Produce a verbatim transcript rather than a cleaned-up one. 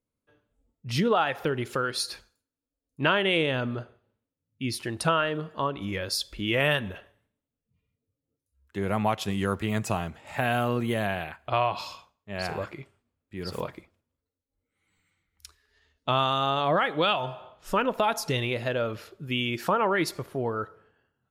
July thirty-first, nine a.m. Eastern Time on E S P N. Dude, I'm watching it European time. Hell yeah. Oh, yeah. So lucky. Beautiful. So lucky. Uh, all right, well, final thoughts, Danny, ahead of the final race before